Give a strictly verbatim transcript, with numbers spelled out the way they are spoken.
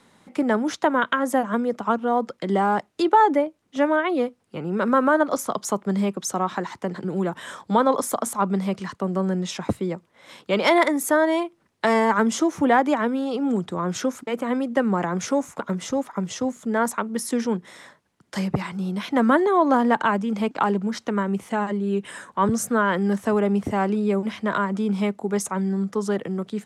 كنا مجتمع أعزل عم يتعرض لإبادة جماعية. يعني ما ما القصة أبسط من هيك بصراحة لحتى نقولها، وما القصة أصعب من هيك لحتى نضلنا نشرح فيها. يعني أنا إنسانة آه عم شوف ولادي عم يموتوا، عم شوف بيتي عم يتدمر، عم شوف عم شوف عم شوف ناس عم بالسجون. طيب يعني نحن مالنا والله لا قاعدين هيك قالب مجتمع مثالي وعم نصنع إنه ثورة مثالية ونحن قاعدين هيك وبس عم ننتظر إنه كيف